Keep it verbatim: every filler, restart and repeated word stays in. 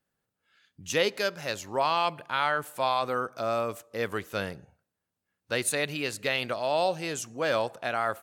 Jacob has robbed our father of everything. They said he has gained all his wealth at our